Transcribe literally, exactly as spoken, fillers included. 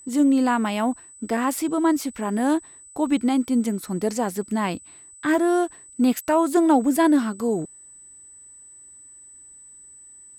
जोंनि लामायाव गासैबो मानसिफ्रानो क'भिड नाइनटिनजों सन्देरजाजोबनाय आरो नेक्स्टआव जोंनावबो जानो हागौ।